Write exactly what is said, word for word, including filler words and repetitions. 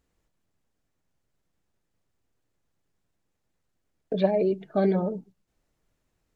Right, हाँ ना।